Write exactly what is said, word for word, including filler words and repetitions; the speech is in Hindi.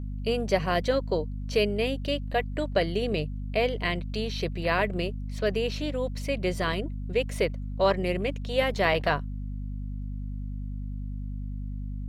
इन जहाजों को चेन्नई के कट्टुपल्ली में एल एंड टी शिपयार्ड में स्वदेशी रूप से डिज़ाइन, विकसित और निर्मित किया जाएगा।